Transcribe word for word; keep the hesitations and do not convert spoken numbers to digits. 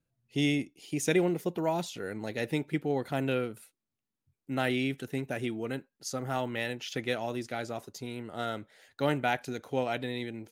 he he said he wanted to flip the roster, and like I think people were kind of naive to think that he wouldn't somehow manage to get all these guys off the team. Um, going back to the quote, I didn't even